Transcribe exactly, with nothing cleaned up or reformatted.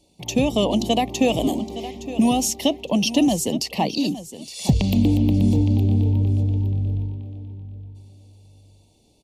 Redakteure und Redakteurinnen. Nur Skript und Stimme sind K I.